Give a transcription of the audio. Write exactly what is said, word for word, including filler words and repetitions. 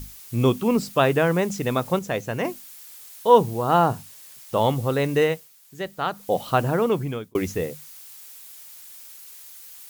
নতুন স্পাইডাৰমেন চিনেমাখন চাইছানে? অহ ৱাহ, টম হলেণ্ডে যে তাত অসাধাৰণ অভিনয় কৰিছে।